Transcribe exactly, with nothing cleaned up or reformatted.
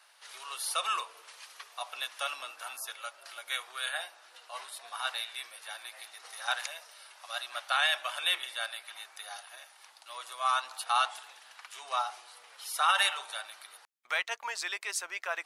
कि वो लोग सब लोग अपने तन मन धन से लग, लगे हुए हैं और उस महारैली में जाने के लिए तैयार हैं। हमारी माताएं बहनें भी जाने के लिए तैयार हैं। नौजवान, छात्र, युवा सारे लोग जाने के लिए। बैठक में जिले के सभी कार्य